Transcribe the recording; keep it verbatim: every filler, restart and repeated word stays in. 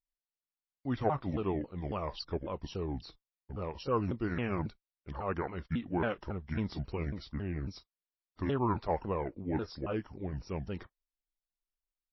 We talked a little in the last couple episodes about starting a band and how I got my feet wet, kind of getting some playing experience. Today we're going to talk about what it's like when something